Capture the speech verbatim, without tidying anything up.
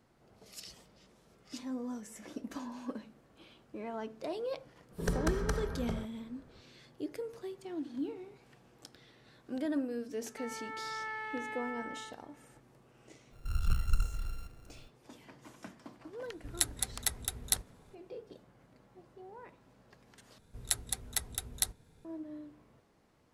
Hello, sweet boy. You're like, dang it, foiled again. You can play down here. I'm gonna move this because he he's going on the shelf. Yes. Yes. Oh my gosh. You're digging. Yes, you are. Wanna